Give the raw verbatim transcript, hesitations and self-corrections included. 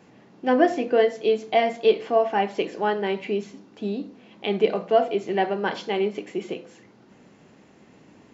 Number sequence is S eight four five six one nine three T and date of birth is eleven March nineteen sixty six